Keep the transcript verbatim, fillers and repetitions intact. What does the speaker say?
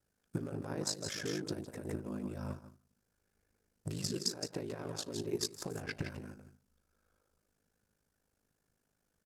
wenn man weiß, was schön sein kann im neuen Jahr. Diese Zeit der Jahreswende ist voller Sterne.